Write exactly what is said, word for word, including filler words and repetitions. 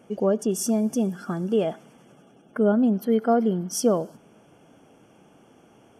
国际先进行列，革命最高领袖。